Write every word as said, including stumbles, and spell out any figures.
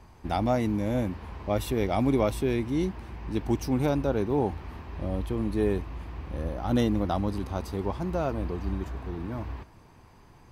남아있는 와셔액, 아무리 와셔액이 이제 보충을 해야 한다 해도 어, 좀 이제 에, 안에 있는 거 나머지를 다 제거한 다음에 넣어주는 게 좋거든요.